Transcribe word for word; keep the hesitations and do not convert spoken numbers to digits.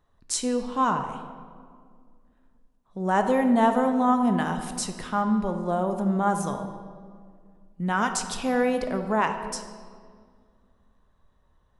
too high. Leather never long enough to come below the muzzle, not carried erect.